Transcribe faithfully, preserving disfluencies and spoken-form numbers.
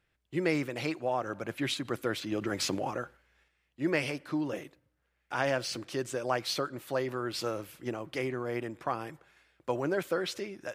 You may even hate water, but if you're super thirsty, you'll drink some water. You may hate Kool-Aid. I have some kids that like certain flavors of, you know, Gatorade and Prime. But when they're thirsty,